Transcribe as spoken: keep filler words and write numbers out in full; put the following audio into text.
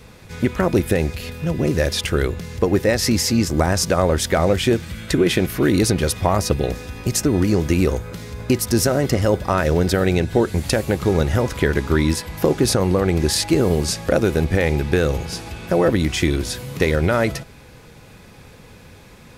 You probably think, no way that's true. But with S E C's Last Dollar Scholarship, tuition free isn't just possible, it's the real deal. It's designed to help Iowans earning important technical and healthcare degrees focus on learning the skills rather than paying the bills. However you choose, day or night,